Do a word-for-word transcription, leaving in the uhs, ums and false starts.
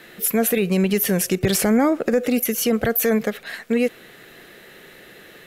На средний медицинский персонал это тридцать семь процентов. Но